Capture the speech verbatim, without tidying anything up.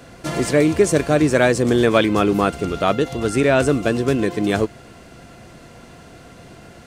Israel के सरकारी ज़राए से मिलने वाली मालूमात के मुताबिक वज़ीर आज़म बेंजामिन नेतन्याहू